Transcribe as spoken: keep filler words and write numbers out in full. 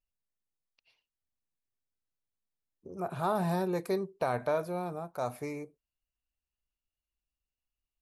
हाँ है, लेकिन टाटा जो है ना काफी।